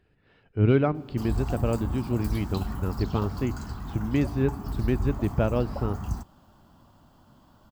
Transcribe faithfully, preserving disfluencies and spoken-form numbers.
Heureux l'homme qui médite la parole de Dieu jour et nuit. Donc, dans tes pensées, tu médites, tu médites des paroles sensibles.